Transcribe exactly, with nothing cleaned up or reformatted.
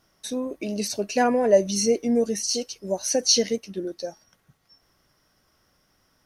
Dessous illustre clairement la visée humoristique voire satirique de l'auteur.